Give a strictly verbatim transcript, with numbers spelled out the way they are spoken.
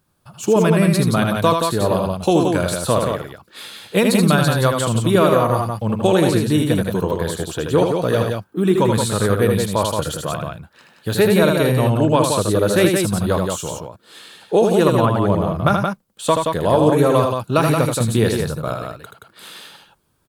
Suomen ensimmäinen taksialan podcast-sarja. Ensimmäisen jakson vieraana on poliisin liikenneturvakeskuksen johtaja, ylikomissario Dennis Pasterstein. Ja sen jälkeen on luvassa vielä seitsemän jaksoa. Ohjelmaa juonaan mä, Sakke Lauriala, Lähitaksin viestintäpäällikkö.